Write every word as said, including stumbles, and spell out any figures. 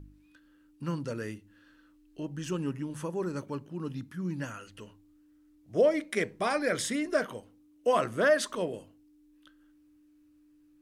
Non da lei. Ho bisogno di un favore da qualcuno di più in alto. Vuoi che parli al sindaco o al vescovo?